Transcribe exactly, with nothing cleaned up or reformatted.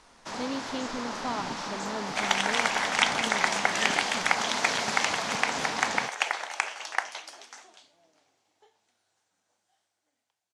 Then he came from afar, the nun from the north.